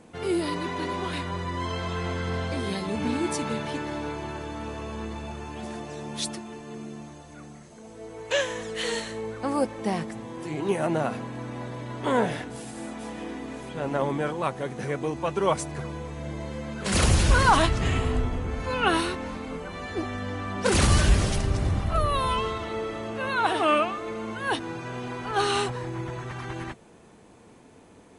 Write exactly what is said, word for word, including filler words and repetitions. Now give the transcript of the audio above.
Я не понимаю. Я люблю тебя, Пит. Что? Вот так. Ты не она. Она умерла, когда я был подростком.